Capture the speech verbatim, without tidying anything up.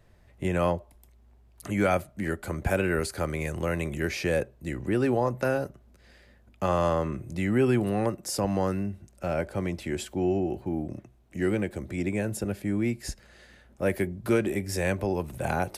You know, you have your competitors coming in, learning your shit. Do you really want that? Um, do you really want someone uh, coming to your school who you're going to compete against in a few weeks? Like, a good example of that